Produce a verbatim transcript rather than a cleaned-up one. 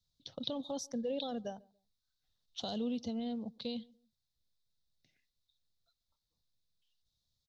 قلت لهم خلاص اسكندريه الغردقه. فقالوا لي تمام اوكي.